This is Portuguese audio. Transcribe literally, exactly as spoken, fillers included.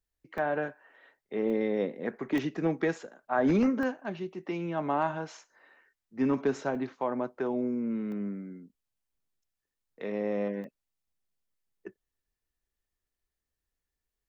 cara, é, é porque a gente não pensa, ainda a gente tem amarras de não pensar de forma tão... É,